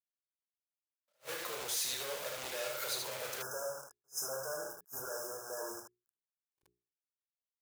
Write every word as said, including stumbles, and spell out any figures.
reconocido, admirado a su compatriota Zlatan Ibrahimović.